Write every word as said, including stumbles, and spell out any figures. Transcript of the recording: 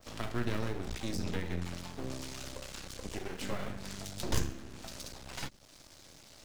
Pappardelle with peas and bacon. Give it a try.